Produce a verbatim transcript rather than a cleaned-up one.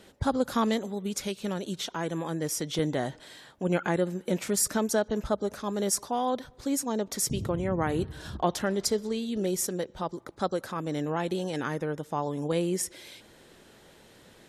Public comment will be taken on each item on this agenda. When your item of interest comes up and public comment is called, please line up to speak on your right. Alternatively, you may submit public, public comment in writing in either of the following ways.